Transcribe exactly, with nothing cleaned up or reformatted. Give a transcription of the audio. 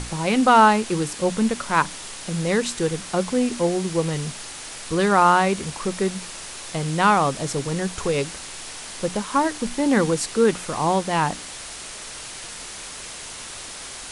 By and by it was opened a crack, and there stood an ugly old woman, blear-eyed and crooked, and gnarled as a winter twig, but the heart within her was good for all that.